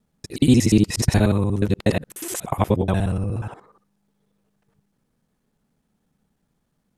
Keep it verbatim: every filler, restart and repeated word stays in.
It's easy to tell the depth of a well.